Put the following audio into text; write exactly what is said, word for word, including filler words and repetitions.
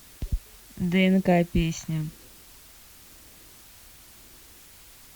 днк песня